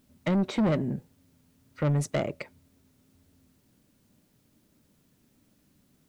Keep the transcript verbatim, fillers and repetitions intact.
and to him from his bag.